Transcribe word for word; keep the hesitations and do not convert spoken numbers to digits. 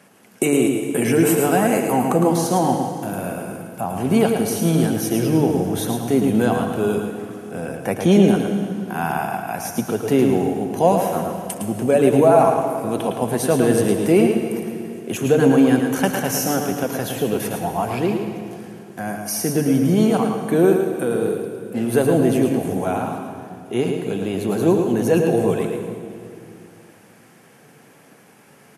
Et je le ferai en commençant euh, par vous dire que si un de ces jours vous vous sentez d'humeur un peu euh, taquine, à, à sticoter vos, vos profs, vous pouvez aller voir votre professeur de S V T, et je vous donne un moyen très très simple et très très sûr de le faire enrager, euh, c'est de lui dire que euh, nous avons des yeux pour voir et que les oiseaux ont des ailes pour voler.